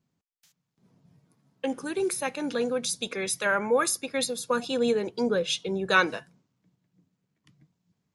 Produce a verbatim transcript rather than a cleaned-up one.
Including second language speakers, there are more speakers of Swahili than English in Uganda.